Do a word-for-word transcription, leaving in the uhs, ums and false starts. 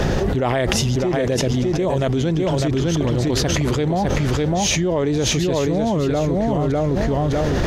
de la réactivité, de l'adaptabilité, on a besoin de tous et tous. Donc on s'appuie vraiment sur les associations, là en l'occurrence.